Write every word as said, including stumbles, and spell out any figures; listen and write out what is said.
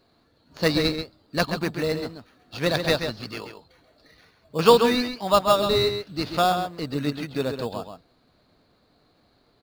Ça y est, la coupe est pleine, je vais la faire cette vidéo. Aujourd'hui, on va parler des femmes et de l'étude de la Torah.